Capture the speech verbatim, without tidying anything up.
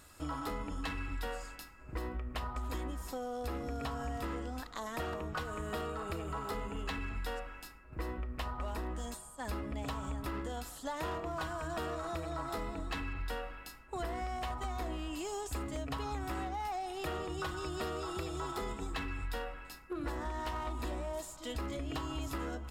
twenty-four little hours brought the sun and the flowers where there used to be rain. My yesterdays were